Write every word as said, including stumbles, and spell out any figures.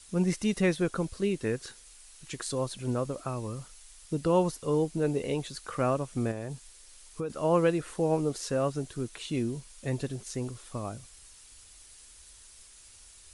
When these details were completed, which exhausted another hour, the door was opened and the anxious crowd of men, who had already formed themselves into a queue, entered in single file.